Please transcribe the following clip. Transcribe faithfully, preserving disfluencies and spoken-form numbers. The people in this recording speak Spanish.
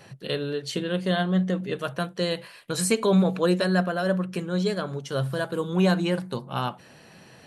El chileno generalmente es bastante, no sé si cosmopolita es la palabra porque no llega mucho de afuera, pero muy abierto a,